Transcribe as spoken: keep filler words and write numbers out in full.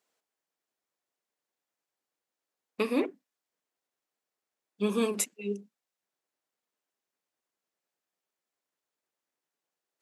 Ujú. Ujú, sí.